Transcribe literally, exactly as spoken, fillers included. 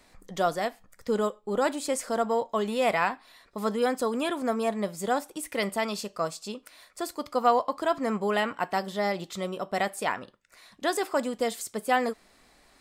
Joseph, który urodził się z chorobą Olliera, powodującą nierównomierny wzrost i skręcanie się kości, co skutkowało okropnym bólem, a także licznymi operacjami. Joseph chodził też w specjalnych